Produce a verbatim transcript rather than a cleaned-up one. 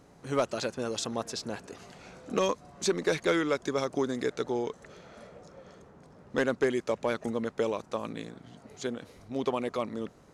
hyvät asiat, mitä tuossa matsissa nähtiin? No se, mikä ehkä yllätti vähän kuitenkin, että kun meidän pelitapa ja kuinka me pelataan, niin sen muutaman ekan minut